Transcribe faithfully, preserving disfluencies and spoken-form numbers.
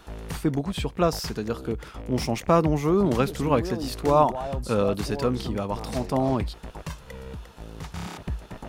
fait beaucoup sur place, c'est-à-dire qu'on change pas d'enjeu, on reste toujours avec cette histoire euh, de cet homme qui va avoir trente ans et qui